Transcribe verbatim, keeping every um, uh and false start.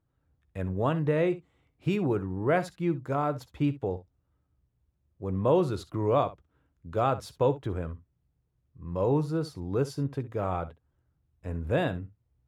And one day, he would rescue God's people. When Moses grew up, God spoke to him. Moses listened to God, and then